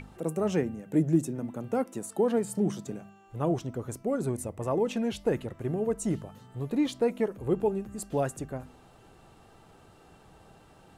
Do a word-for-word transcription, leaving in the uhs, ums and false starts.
Раздражение при длительном контакте с кожей слушателя. В наушниках используется позолоченный штекер прямого типа. Внутри штекер выполнен из пластика.